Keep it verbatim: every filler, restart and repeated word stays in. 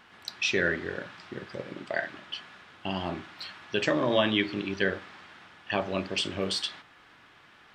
share your, your coding environment. Um, the terminal one, you can either have one person host